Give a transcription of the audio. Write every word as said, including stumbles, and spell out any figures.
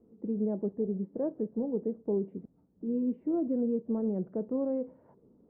Три дня после регистрации смогут их получить. И еще один есть момент, который